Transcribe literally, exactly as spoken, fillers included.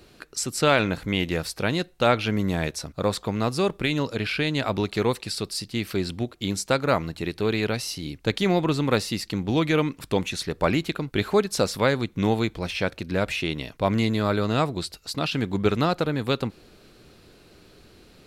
социальных медиа в стране также меняется. Роскомнадзор принял решение о блокировке соцсетей Facebook и Instagram на территории России. Таким образом, российским блогерам, в том числе политикам, приходится осваивать новые площадки для общения. По мнению Алены Август, с нашими губернаторами в этом